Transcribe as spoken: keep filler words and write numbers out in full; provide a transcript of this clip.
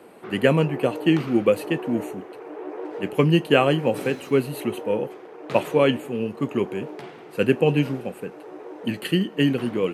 Des gamins du quartier jouent au basket ou au foot. Les premiers qui arrivent, en fait, choisissent le sport. Parfois, ils font que cloper. Ça dépend des jours, en fait. Ils crient et ils rigolent.